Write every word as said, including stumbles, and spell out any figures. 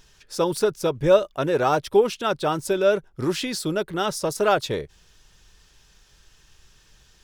સંસદ સભ્ય અને રાજકોષના ચાન્સેલર ઋષિ સુનકના સસરા છે.